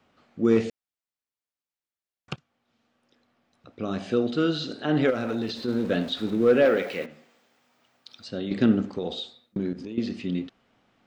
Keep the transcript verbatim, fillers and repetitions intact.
with apply filters, and here I have a list of events with the word Eric in. So you can of course move these if you need to.